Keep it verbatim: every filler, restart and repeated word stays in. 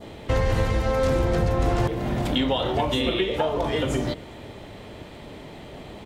You want the game.